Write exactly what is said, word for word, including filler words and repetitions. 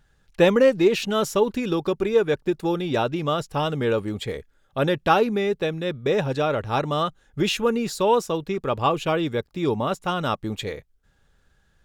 તેમણે દેશના સૌથી લોકપ્રિય વ્યક્તિત્વોની યાદીમાં સ્થાન મેળવ્યું છે અને ટાઇમે તેમને બે હજાર અઢારમાં વિશ્વની સો સૌથી પ્રભાવશાળી વ્યક્તિઓમાં સ્થાન આપ્યું છે.